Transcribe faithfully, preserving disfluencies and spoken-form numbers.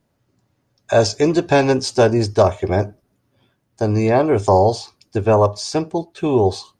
As independent studies document, the Neanderthals developed simple tools.